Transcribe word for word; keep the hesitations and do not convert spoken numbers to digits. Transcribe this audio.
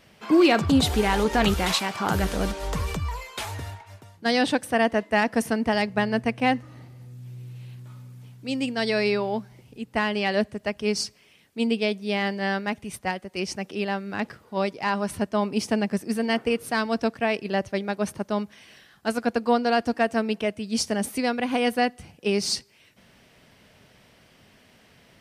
Újabb inspiráló tanítását hallgatod. Nagyon sok szeretettel köszöntelek benneteket. Mindig nagyon jó itt állni előttetek, és mindig egy ilyen megtiszteltetésnek élem meg, hogy elhozhatom Istennek az üzenetét számotokra, illetve hogy megoszthatom azokat a gondolatokat, amiket így Isten a szívemre helyezett, és